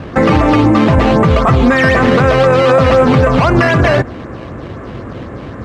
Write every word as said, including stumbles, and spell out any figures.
अपने अंदर